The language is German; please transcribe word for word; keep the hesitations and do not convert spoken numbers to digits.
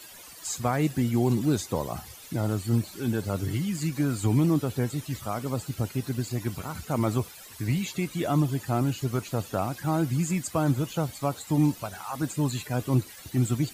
Zwei Billionen U S-Dollar. Ja, das sind in der Tat riesige Summen und da stellt sich die Frage, was die Pakete bisher gebracht haben. Also wie steht die amerikanische Wirtschaft da, Karl? Wie sieht's beim Wirtschaftswachstum, bei der Arbeitslosigkeit und dem so wichtigen